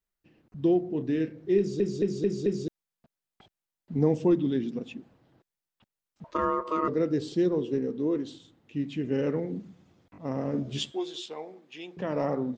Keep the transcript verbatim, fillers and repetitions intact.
do poder executivo, não foi do legislativo. Quero agradecer aos vereadores que tiveram a disposição de encarar o